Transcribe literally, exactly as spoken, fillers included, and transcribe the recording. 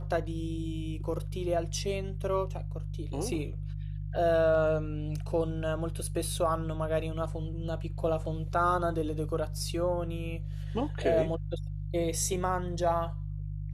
sorta di cortile al centro, cioè cortile, mm. sì, ehm, con molto spesso hanno magari una, fon- una piccola fontana, delle decorazioni, Ok. eh, molto, e si mangia